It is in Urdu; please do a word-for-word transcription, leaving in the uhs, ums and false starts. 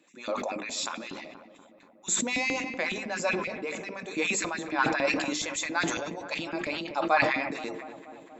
بھی اور کانگریس شامل ہے. اس میں پہلی نظر میں دیکھنے میں تو یہی سمجھ میں آتا ہے کہ شیو سینا جو ہے وہ کہیں نہ کہیں اپر ہینڈ